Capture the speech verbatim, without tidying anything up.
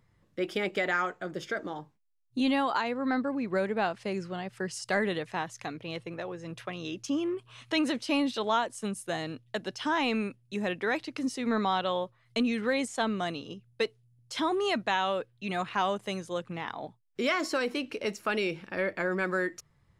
They can't get out of the strip mall. You know, I remember we wrote about Figs when I first started at Fast Company. I think that was in twenty eighteen. Things have changed a lot since then. At the time, you had a direct-to-consumer model, and you'd raise some money. But tell me about, you know, how things look now. Yeah, so I think it's funny. I, I remember